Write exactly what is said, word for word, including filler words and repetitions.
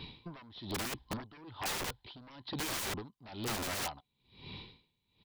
വംശജരിൽ മുദോൽ ഹൗഡ് ഹിമാചലി ഹൗഡും നല്ല ഇനങ്ങളാണ്.